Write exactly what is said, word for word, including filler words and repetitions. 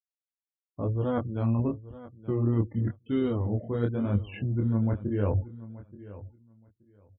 Азыраак жаңылык, көбүрөөк иликтөө, окуя жана түшүндүрмө материал.